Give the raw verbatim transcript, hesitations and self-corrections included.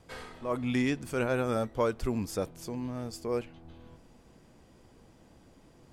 Lag lyd, for her er det et par tromsett som står.